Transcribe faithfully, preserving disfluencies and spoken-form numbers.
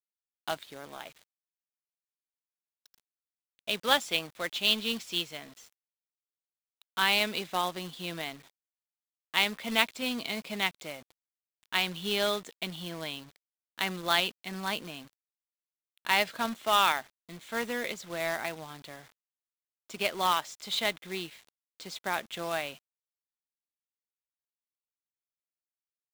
of your life. A blessing for changing seasons. I am evolving human. I am connecting and connected. I am healed and healing. I am light and lightning. I have come far, and further is where I wander. To get lost, to shed grief, to sprout joy.